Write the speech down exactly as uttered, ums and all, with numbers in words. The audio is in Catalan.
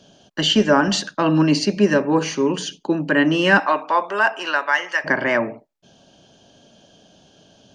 Així doncs, el municipi de Bóixols comprenia el poble i la vall de Carreu.